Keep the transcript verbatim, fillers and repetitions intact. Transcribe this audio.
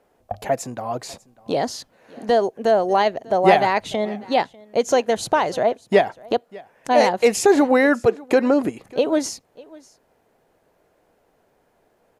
Cats and Dogs. Yes. The the live the live yeah. action. Yeah. It's like they're spies, right? Yeah. Yep. Yeah. I have. It's such a weird but good movie. It was. It was.